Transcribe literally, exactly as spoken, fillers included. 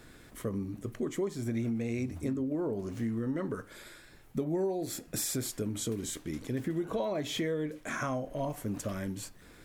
from the poor choices that he made in the world, if you remember. The world's system, so to speak. And if you recall, I shared how oftentimes